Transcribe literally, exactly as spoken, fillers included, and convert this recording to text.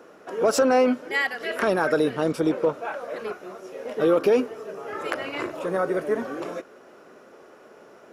What's your name? Natalie. Hi Natalie, I'm Filippo. Filippo. Are you okay? Sì, dai. Ci andiamo a divertire?